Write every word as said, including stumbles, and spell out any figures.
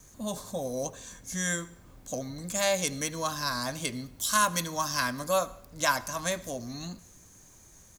โอ้โหคือผมแค่เห็นเมนูอาหารเห็นภาพเมนูอาหารมันก็อยากทำให้ผม